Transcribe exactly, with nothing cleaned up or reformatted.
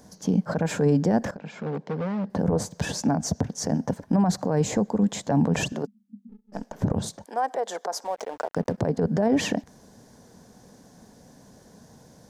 Хорошо едят, хорошо выпивают, рост шестнадцать процентов. Но Москва еще круче, там больше двадцать процентов роста. Но опять же посмотрим, как это пойдет дальше.